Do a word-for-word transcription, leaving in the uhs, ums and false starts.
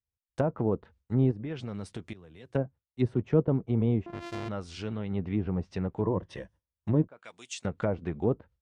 Так вот, неизбежно наступило лето, и с учетом имеющейся у нас с женой недвижимости на курорте, мы, как обычно, каждый год